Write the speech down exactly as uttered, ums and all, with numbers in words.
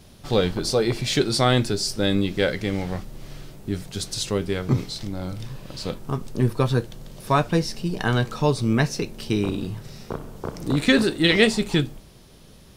Play. It's like if you shoot the scientists, then you get a game over. You've just destroyed the evidence. No, that's it. Um, we've got a fireplace key and a cosmetic key. You could, I guess you could